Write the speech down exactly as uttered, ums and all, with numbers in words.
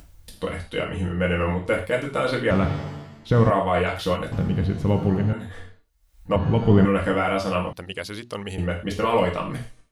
on ehtoja, mihin me menemme, mutta ehkä jätetään se vielä seuraavaan jaksoon, että mikä sitten se lopullinen, no lopullinen on ehkä väärä sana, mutta mikä se sitten on, mihin me, mistä me aloitamme.